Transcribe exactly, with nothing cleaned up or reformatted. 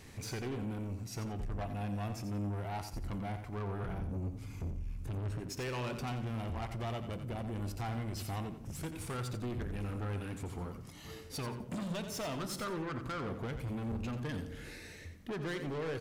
city, and then assembled for about nine months, and then we're asked to come back to where we're at, and kind of wish we had stayed all that time. Then I talked about it, but God, in His timing, has found it fit for us to be here, and I'm very thankful for it. So let's uh, let's start with a word of prayer real quick, and then we'll jump in. Dear great and glorious